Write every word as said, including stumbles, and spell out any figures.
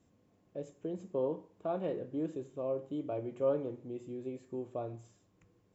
as principal Tan had abused his authority by withdrawing and misusing school funds